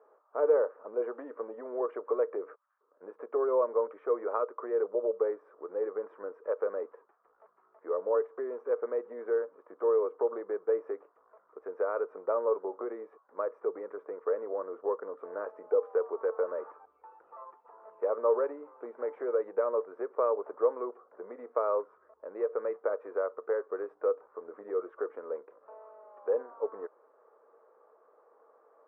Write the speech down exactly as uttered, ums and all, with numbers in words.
Hi there, I'm Leisure B from the Human Workshop Collective. In this tutorial I'm going to show you how to create a wobble bass with Native Instruments F M eight. If you are a more experienced F M eight user, this tutorial is probably a bit basic, but since I added some downloadable goodies, it might still be interesting for anyone who's working on some nasty dubstep with F M eight. If you haven't already, please make sure that you download the zip file with the drum loop, the MIDI files, and the F M eight patches I have prepared for this tut from the video description link. Then open your